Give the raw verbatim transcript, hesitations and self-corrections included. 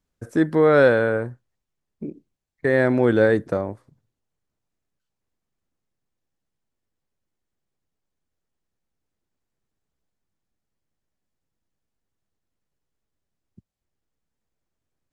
Tipo, é. Quem é mulher e tal.